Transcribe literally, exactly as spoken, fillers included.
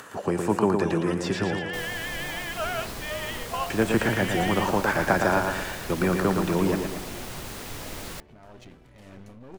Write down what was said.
回复各位的留言。其实我比较去看看节目的后台，大家有没有给我们留言。